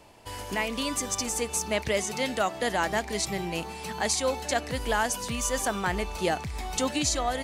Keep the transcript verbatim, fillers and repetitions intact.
उन्नीस सौ छियासठ में प्रेसिडेंट डॉक्टर राधाकृष्णन ने अशोक चक्र क्लास थ्री से सम्मानित किया, जो कि शौर्य